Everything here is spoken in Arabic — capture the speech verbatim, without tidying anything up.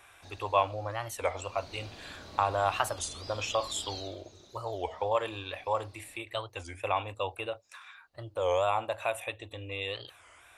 بتبقى عمومًا يعني سلاح ذو حدين على حسب استخدام الشخص، و وهو حوار ال حوار الdeep fake أو التزييف العميقة وكده. أنت عندك حق في حتة إن